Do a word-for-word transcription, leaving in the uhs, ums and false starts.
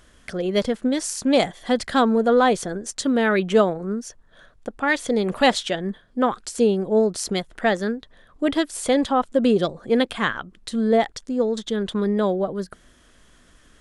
that if Miss Smith had come with a license to marry Jones, the parson in question, not seeing old Smith present, would have sent off the beadle in a cab to let the old gentleman know what was